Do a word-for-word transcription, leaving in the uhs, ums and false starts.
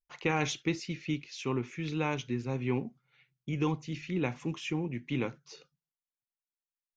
Marquages spécifiques sur le fuselage des avions identifient la fonction du pilote.